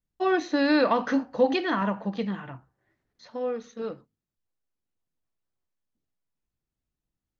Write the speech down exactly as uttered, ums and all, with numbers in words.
서울수, 아, 그, 거기는 알아, 거기는 알아. 서울수.